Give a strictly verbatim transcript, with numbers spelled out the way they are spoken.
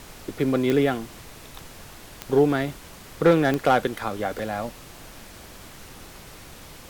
พิมพ์บนนี้หรือยังรู้ไหมเรื่องนั้นกลายเป็นข่าวใหญ่ไปแล้ว